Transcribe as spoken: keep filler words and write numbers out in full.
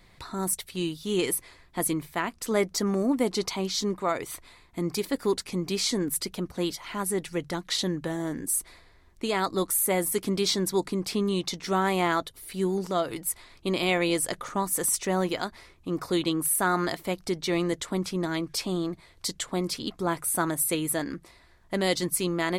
past few years has in fact led to more vegetation growth and difficult conditions to complete hazard reduction burns. The outlook says the conditions will continue to dry out fuel loads in areas across Australia, including some affected during the twenty nineteen to twenty black summer season. Emergency Manager